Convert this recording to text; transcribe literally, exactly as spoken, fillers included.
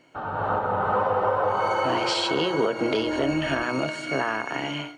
Why, she wouldn't even harm a fly.